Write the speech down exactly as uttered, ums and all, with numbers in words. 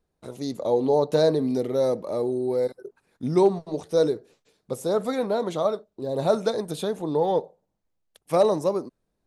خفيف او نوع تاني من الراب او لون مختلف. بس هي الفكره ان انا مش عارف يعني، هل ده انت شايفه ان هو فعلا ظابط